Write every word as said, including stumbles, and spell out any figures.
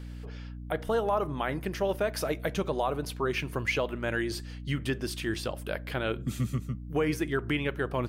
I play a lot of mind control effects. I, I took a lot of inspiration from Sheldon Menery's You Did This to Yourself deck, kind of ways that you're beating up your opponents